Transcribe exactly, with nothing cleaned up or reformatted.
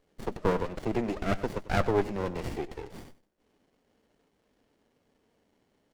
support, including the Office of Aboriginal Initiatives.